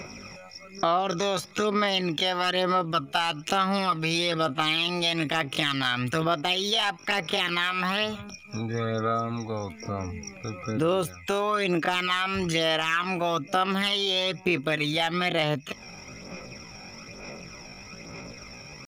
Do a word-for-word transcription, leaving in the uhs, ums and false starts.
और दोस्तों मैं इनके बारे में बताता हूँ, अभी ये बताएंगे इनका क्या नाम। तो बताइए आपका क्या नाम है? जयराम गौतम। दोस्तों इनका नाम जयराम गौतम है, ये पिपरिया में रहते